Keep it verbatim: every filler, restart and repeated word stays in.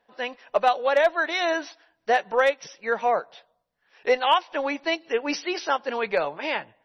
something about whatever it is that breaks your heart. And often we think that we see something and we go, man,